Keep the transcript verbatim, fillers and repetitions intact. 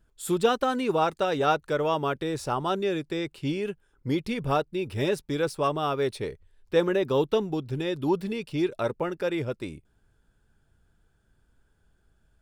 સુજાતાની વાર્તા યાદ કરવા માટે સામાન્ય રીતે ખીર, મીઠી ભાતની ઘેંસ પીરસવામાં આવે છે, તેમણે ગૌતમ બુદ્ધને દૂધની ખીર અર્પણ કરી હતી.